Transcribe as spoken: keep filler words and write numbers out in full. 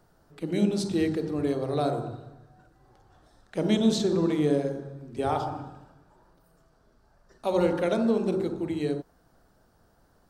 communist இயக்கத்தினுடைய வரலாறு, கம்யூனிஸ்டுகளுடைய தியாகம், அவர்கள் கடந்து வந்திருக்கக்கூடிய